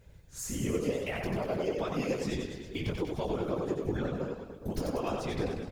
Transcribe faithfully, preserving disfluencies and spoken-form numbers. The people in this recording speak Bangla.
সিইও যে এত টাকা নিয়ে পালিয়ে গেছে এটা তো খবরের কাগজে পড়লাম না, কোথায় পালাচ্ছে এটা?